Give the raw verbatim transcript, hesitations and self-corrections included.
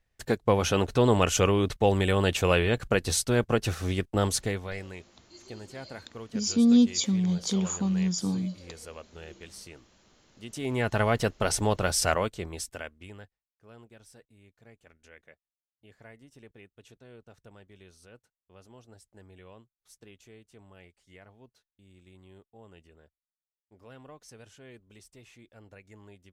как по Вашингтону маршируют полмиллиона человек, протестуя против Вьетнамской войны. В кинотеатрах крутят жестокие фильмы «Соломенные псы» и «Заводной апельсин». Детей не оторвать от просмотра «Сороки», «Мистера Бина», «Кленгерса» и «Крэкерджека». Их родители предпочитают автомобили Z, возможность на миллион, встречаете Майк Ярвуд и линию Онедина. Глэм-рок совершает блестящий андрогинный дебют.